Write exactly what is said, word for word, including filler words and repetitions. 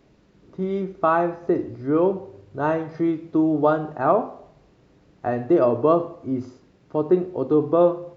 T five six zero nine three two one L and date of birth is fourteen October